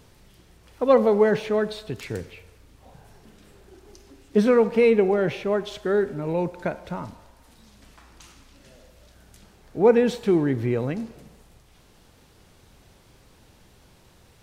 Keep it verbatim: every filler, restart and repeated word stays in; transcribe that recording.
How about if I wear shorts to church? Is it okay to wear a short skirt and a low-cut top? What is too revealing?